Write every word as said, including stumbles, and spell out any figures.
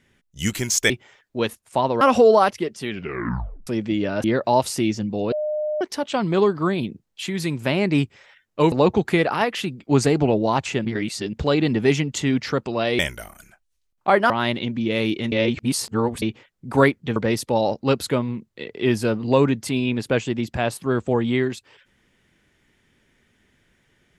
You can stay with Father. Not a whole lot to get to today. The uh, year off season, boys. I'm going to touch on Miller Green choosing Vandy over local kid. I actually was able to watch him here. He played in Division Two, Triple A. And on. All right, not Ryan, N B A, N B A. He's a great for baseball. Lipscomb is a loaded team, especially these past three or four years.